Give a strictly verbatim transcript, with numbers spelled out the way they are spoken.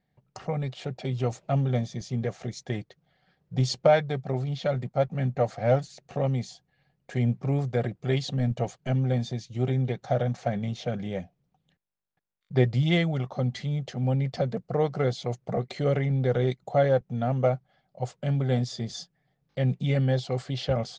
chronic shortage of ambulances in the Free State, despite the Provincial Department of Health's promise to improve the replacement of ambulances during the current financial year. The D A will continue to monitor the progress of procuring the required number of ambulances and E M S officials